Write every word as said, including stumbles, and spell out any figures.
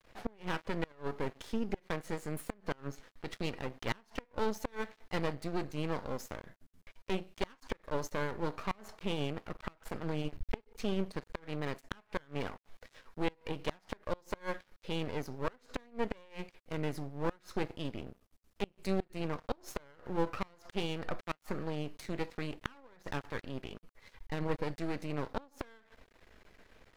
You have to know the key differences in symptoms between a gastric ulcer and a duodenal ulcer. A gastric ulcer will cause pain approximately fifteen to thirty minutes after a meal. With a gastric ulcer, pain is worse during the day and is worse with eating. A duodenal ulcer will cause pain approximately two to three hours after eating. And with a duodenal ulcer,